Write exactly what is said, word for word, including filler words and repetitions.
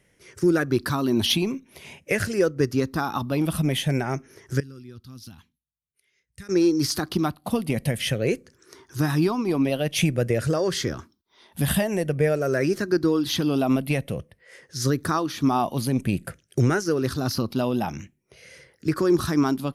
ואולי בעיקר לנשים, איך להיות בדיאטה ארבעים וחמש שנה ולא להיות רזה. תמי ניסתה כמעט כל דיאטה אפשרית, והיום היא אומרת שהיא בדרך לאושר. וכן נדבר על הלהיט הגדול של עולם הדיאטות, זריקה ושמה אוזמפיק, ומה זה הולך לעשות לעולם. לי קוראים חיים מנדבר,